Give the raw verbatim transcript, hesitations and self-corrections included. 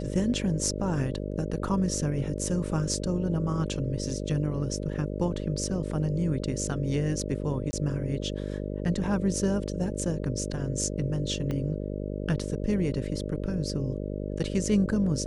It then transpired that the commissary had so far stolen a march on Missus General as to have bought himself an annuity some years before his marriage, and to have reserved that circumstance in mentioning, at the period of his proposal, that his income was